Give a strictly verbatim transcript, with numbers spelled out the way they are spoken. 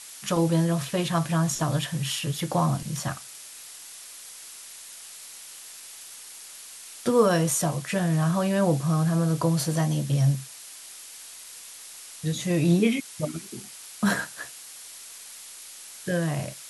周边那种非常非常小的城市去逛了一下。对，小镇，然后因为我朋友他们的公司在那边，就去一日游。对，